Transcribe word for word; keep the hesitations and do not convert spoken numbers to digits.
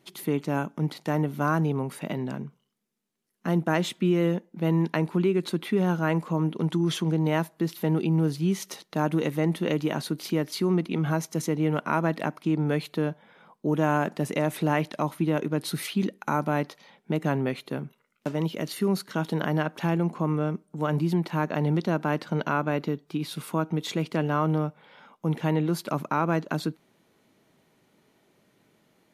Lichtfilter und deine Wahrnehmung verändern. Ein Beispiel, wenn ein Kollege zur Tür hereinkommt und du schon genervt bist, wenn du ihn nur siehst, da du eventuell die Assoziation mit ihm hast, dass er dir nur Arbeit abgeben möchte oder dass er vielleicht auch wieder über zu viel Arbeit meckern möchte. Wenn ich als Führungskraft in eine Abteilung komme, wo an diesem Tag eine Mitarbeiterin arbeitet, die ich sofort mit schlechter Laune und keine Lust auf Arbeit assoziiere,